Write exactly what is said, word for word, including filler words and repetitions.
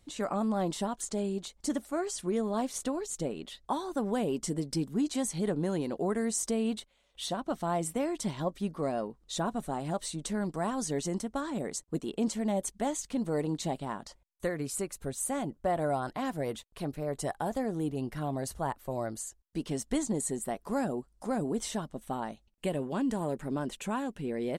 your online shop stage to the first real-life store stage, all the way to the did we just hit a million orders stage. Shopify's there to help you grow. Shopify helps you turn browsers into buyers with the internet's best converting checkout. thirty-six percent better on average compared to other leading commerce platforms. Because businesses that grow, grow with Shopify. Get a one dollar per month trial period